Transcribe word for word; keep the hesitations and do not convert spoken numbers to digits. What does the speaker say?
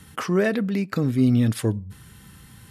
incredibly convenient for